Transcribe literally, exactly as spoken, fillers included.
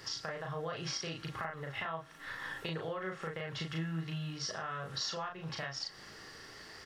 by the Hawaii State Department of Health in order for them to do these uh, swabbing tests